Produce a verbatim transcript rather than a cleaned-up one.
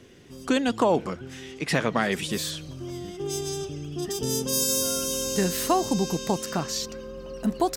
kunnen kopen. Ik zeg het maar eventjes. De Vogelboeken Podcast. Een podcast